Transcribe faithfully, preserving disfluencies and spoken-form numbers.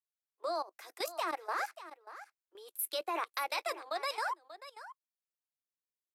もう隠してあるわ。見つけたらあなたのものよ。